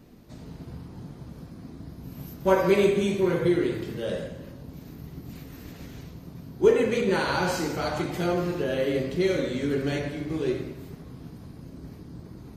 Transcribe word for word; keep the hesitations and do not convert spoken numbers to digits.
what many people are hearing today. Wouldn't it be nice if I could come today and tell you and make you believe